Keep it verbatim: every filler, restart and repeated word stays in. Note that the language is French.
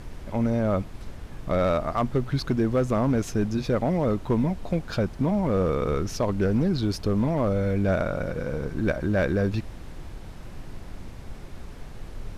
On est euh, euh, un peu plus que des voisins, mais c'est différent. Euh, comment concrètement euh, s'organise justement euh, la, la, la, la vie